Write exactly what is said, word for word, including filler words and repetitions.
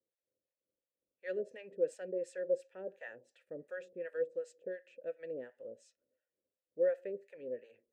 You're listening to a Sunday Service podcast from First Universalist Church of Minneapolis. We're a faith community